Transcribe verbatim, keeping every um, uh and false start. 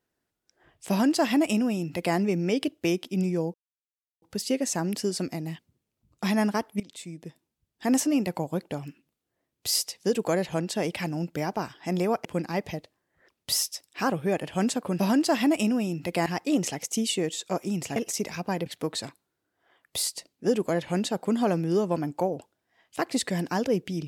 For Hunter han er endnu en, der gerne vil make it big i New York på cirka samme tid som Anna. Og han er en ret vild type. Han er sådan en, der går rygter om. Psst, ved du godt, at Hunter ikke har nogen bærbar? Han laver på en iPad. Psst, har du hørt, at Hunter kun... For Hunter han er endnu en, der gerne har en slags t-shirts og en slags alt sit arbejdsbukser. Psst, ved du godt, at Hunter kun holder møder, hvor man går? Faktisk kører han aldrig i bil.